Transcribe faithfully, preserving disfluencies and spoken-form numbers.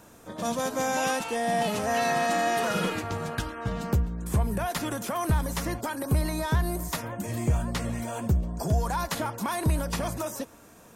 For my birthday, yeah. From dirt to the throne, I'm a sit on the millions. Million, million. Who that chop, mind me, no trust, no sit.